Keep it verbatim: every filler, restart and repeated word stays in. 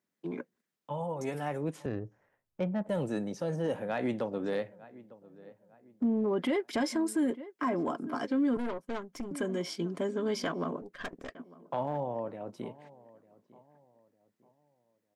哦，原来如此。哎，那这样子你算是很爱运动，对不对？很爱运动，对不对？嗯，我觉得比较像是爱玩吧，就没有那种非常竞争的心，但是会想玩玩看这样。哦，了解。